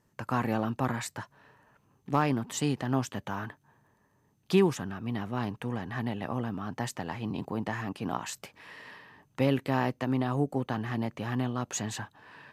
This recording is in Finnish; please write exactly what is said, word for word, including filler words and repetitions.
tuhatta Karjalan parasta. Vainot siitä nostetaan. Kiusana minä vain tulen hänelle olemaan tästä lähin niin kuin tähänkin asti. Pelkää, että minä hukutan hänet ja hänen lapsensa.